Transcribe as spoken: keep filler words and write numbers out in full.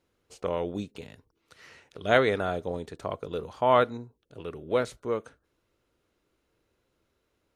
All-Star weekend. Larry and I are going to talk a little Harden, a little Westbrook,